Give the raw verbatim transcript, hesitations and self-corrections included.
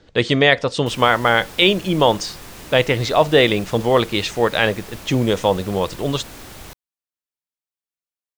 Dat je merkt dat soms maar, maar één iemand bij de technische afdeling verantwoordelijk is voor uiteindelijk het, het tunen van, ik noem maar wat, het onderste